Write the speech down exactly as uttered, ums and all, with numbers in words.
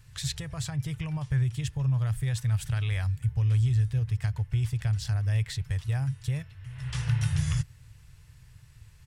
ξεσκέπασαν κύκλωμα παιδικής πορνογραφίας στην Αυστραλία. Υπολογίζεται ότι κακοποιήθηκαν σαράντα έξι παιδιά και